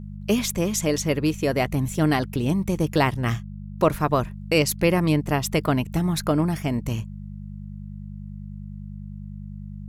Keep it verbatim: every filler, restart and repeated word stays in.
Este es el servicio de atención al cliente de Klarna. Por favor, espera mientras te conectamos con un agente.